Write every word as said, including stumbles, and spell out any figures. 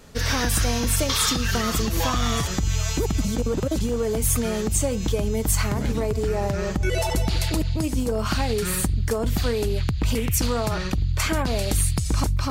Casting since two thousand five, you, you were listening to Gamer Tag Radio with, with your hosts Godfrey, Pete Rock, Paris, Pop.